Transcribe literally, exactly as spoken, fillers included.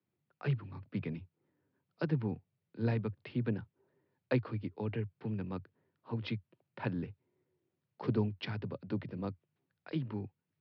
ꯑꯩꯕꯨ ꯉꯥꯛꯄꯤꯒꯅꯤ, ꯑꯗꯨꯕꯨ ꯂꯥꯏꯕꯛ ꯊꯤꯕꯅ ꯑꯩꯈꯣꯏꯒꯤ ꯑꯣꯔꯗꯔ ꯄꯨꯝꯅꯃꯛ ꯍꯧꯖꯤꯛ ꯊꯜꯂꯦ꯫ ꯈꯨꯗꯣꯡꯆꯥꯗꯕ ꯑꯗꯨꯒꯤꯗꯃꯛ ꯑꯩꯕꯨ